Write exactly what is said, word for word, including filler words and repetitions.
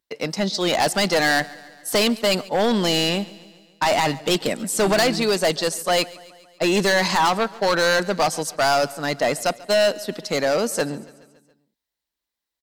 intentionally as my dinner. Same thing, only I added bacon. So what I do is I just like, I either halve or quarter the Brussels sprouts and I dice up the sweet potatoes and